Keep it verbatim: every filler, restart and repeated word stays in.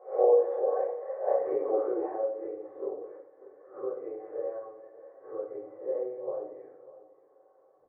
horsefly, and people who have been sought, who have been found, who have been saved by you.